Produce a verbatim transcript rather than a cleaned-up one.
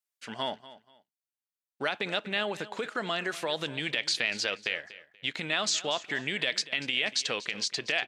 from home. Wrapping up now with a quick reminder for all the Nudex fans out there. You can now swap your Nudex N D X tokens to D E